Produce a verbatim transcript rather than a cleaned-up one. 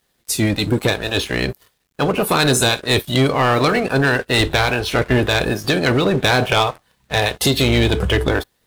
to the bootcamp industry. And what you'll find is that if you are learning under a bad instructor that is doing a really bad job at teaching you the particular